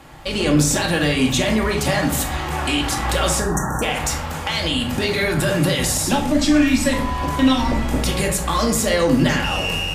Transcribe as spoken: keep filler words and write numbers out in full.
Stadium Saturday, January tenth. It doesn't get any bigger than this. An opportunity set on. Tickets on sale now.